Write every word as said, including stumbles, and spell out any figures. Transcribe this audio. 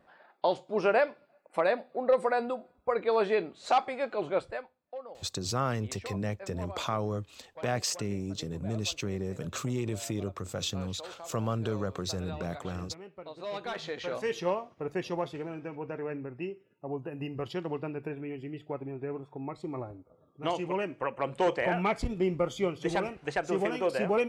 Els posarem, farem un referèndum perquè la gent sàpiga que els gastem o no. It's designed to connect and empower backstage and administrative and creative theater professionals from underrepresented backgrounds. Els de la Caixa, això. Per fer això, per fer això bàsicament hem pot arribar a invertir d'inversions al voltant de tres milions i mig, quatre milions d'euros com màxim a l'any. No, si volem, però, però amb tot, eh? Com màxim d'inversions. Si volem